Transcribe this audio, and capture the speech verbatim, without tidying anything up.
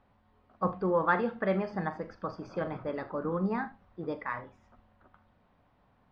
Obtuvo varios premios en las exposiciones de La Coruña y de Cádiz.